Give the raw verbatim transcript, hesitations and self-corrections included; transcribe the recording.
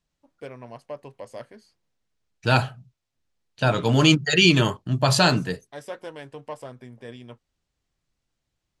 pero nomás para tus pasajes. Claro, claro, como un Entonces, interino, un pasante. exactamente un pasante interino.